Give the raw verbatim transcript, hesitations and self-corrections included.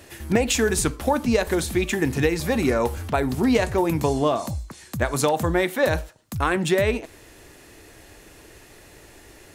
Make sure to support the echoes featured in today's video by re-echoing below. That was all for May fifth. I'm Jay.